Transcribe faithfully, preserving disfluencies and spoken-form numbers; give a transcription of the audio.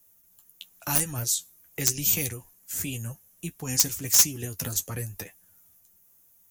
Además, es ligero, fino y puede ser flexible o transparente.